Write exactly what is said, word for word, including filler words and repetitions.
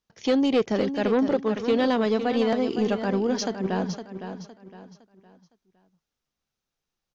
La acción directa del carbón proporciona la mayor variedad de hidrocarburos saturados.